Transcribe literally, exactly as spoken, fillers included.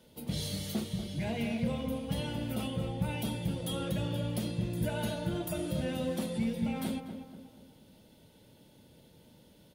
Ngày hôm em lòng anh tựa đông, giờ cứ vẫn đều chia tan.